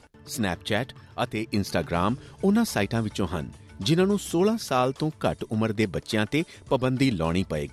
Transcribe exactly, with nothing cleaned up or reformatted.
Snapchat ਅਤੇ Instagram ਉਹਨਾਂ ਸਾਈਟਾਂ ਵਿੱਚੋਂ ਹਨ ਜਿਨ੍ਹਾਂ ਨੂੰ ਸੋਲਾਂ ਸਾਲ ਤੋਂ ਘੱਟ ਉਮਰ ਦੇ ਬੱਚਿਆਂ ਤੇ ਪਾਬੰਦੀ ਲਾਉਣੀ ਪਏਗੀ।